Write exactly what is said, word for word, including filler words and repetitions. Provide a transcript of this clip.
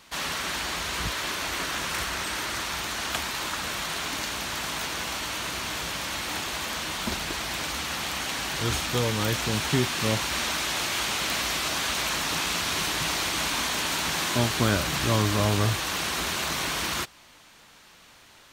It's still nice and peaceful. Hopefully it goes over.